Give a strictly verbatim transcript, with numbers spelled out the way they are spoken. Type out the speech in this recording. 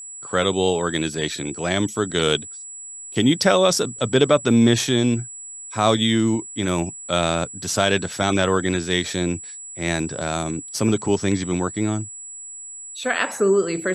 incredible organization, Glam for Good. Can you tell us a, a bit about the mission, how you, you know, uh, decided to found that organization, and um, some of the cool things you've been working on? Sure, absolutely. For